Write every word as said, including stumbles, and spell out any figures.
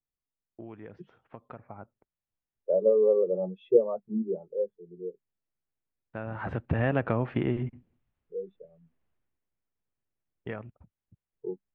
قول يا اسطى، فكر في حد. لا لا لا لا، انا همشيها معاك ميدي على الاخر دلوقتي. انا حسبتها لك اهو، في ايه؟ ماشي يا عم. يلا.